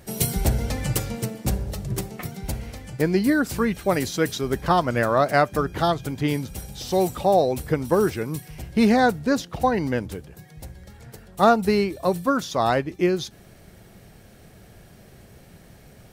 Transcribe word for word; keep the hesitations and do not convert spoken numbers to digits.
In the year three twenty-six of the Common Era, after Constantine's so-called conversion, he had this coin minted. On the obverse side is